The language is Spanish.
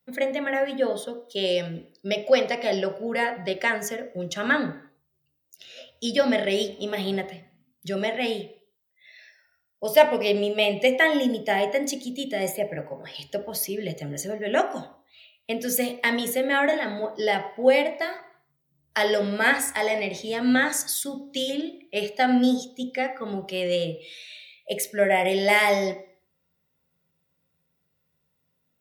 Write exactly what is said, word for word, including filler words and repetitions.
un frente maravilloso que me cuenta que a él lo cura de cáncer un chamán. Y yo me reí, imagínate, yo me reí. O sea, porque mi mente es tan limitada y tan chiquitita, decía, pero ¿cómo es esto posible? Este hombre se volvió loco. Entonces, a mí se me abre la, la puerta a lo más, a la energía más sutil, esta mística como que de explorar el alma,